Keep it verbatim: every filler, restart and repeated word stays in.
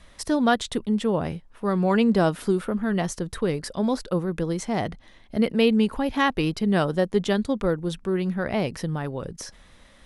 Still much to enjoy, for a mourning dove flew from her nest of twigs almost over Billy's head, and it made me quite happy to know that the gentle bird was brooding her eggs in my woods.